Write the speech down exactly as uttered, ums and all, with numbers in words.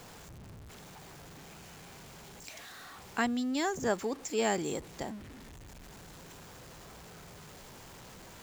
а меня зовут виолетта